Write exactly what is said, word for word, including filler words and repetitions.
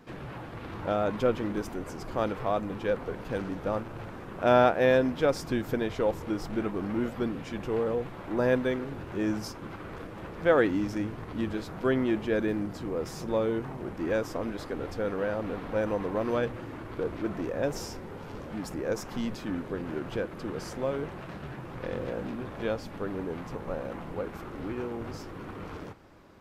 Uh, judging distance is kind of hard in a jet, but it can be done. Uh, and just to finish off this bit of a movement tutorial, landing is very easy. You just bring your jet into a slow with the S. I'm just going to turn around and land on the runway, but with the S, use the S key to bring your jet to a slow, and just bring it into land. Wait for the wheels.